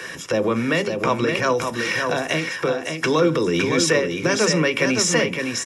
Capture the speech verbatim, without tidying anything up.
There were many there public were many health, public health uh, experts uh, globally who globally said that doesn't make any sense.